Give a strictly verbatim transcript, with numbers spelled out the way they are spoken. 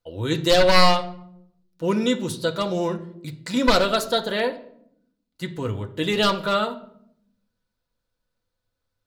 आवय देवा! पोरणीं पुस्तकां म्हूण इतलीं म्हारग आसतात रे? तीं परवडटलीं रे आमकां?